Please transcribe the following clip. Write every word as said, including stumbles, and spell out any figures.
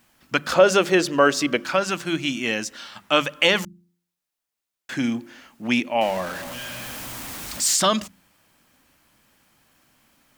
because of his mercy, because of who he is, of every who we are. Something